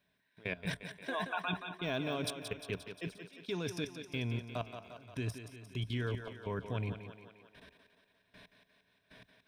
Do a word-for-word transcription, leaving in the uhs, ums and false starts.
Yeah, no, yeah, no, it's ridiculous. It's ridiculous in uh, this the year before twenty twenty.